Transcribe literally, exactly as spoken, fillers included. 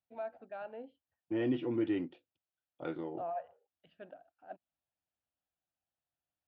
Magst du gar nicht? Ne, nicht unbedingt. Also Oh, ich finde an